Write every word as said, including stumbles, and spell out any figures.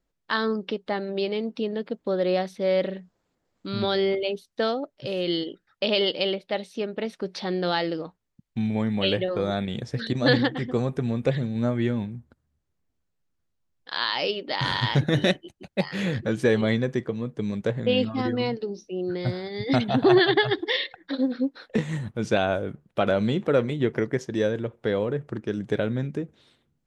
aunque también entiendo que podría ser Mm, molesto el, el, el estar siempre escuchando algo, Muy molesto, pero, Dani. O sea, es que imagínate cómo te montas en un avión. ay, Dani, O sea, Dani, imagínate cómo te montas en un déjame avión. alucinar. O sea, para mí, para mí, yo creo que sería de los peores porque literalmente